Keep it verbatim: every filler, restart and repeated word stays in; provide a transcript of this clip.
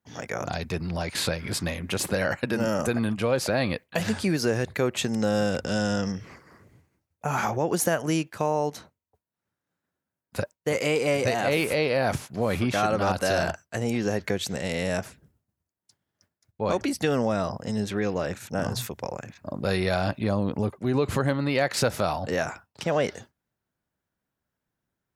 Oh my God. I didn't like saying his name just there. I didn't no. didn't enjoy saying it. I think he was a head coach in the um ah, what was that league called? The, the A A F. The A A F. Boy, he Forgot should about not that. Uh, I think he was the head coach in the A A F. Boy. Hope he's doing well in his real life, not oh. in his football life. Well, they uh you know, look we look for him in the X F L. Yeah. Can't wait.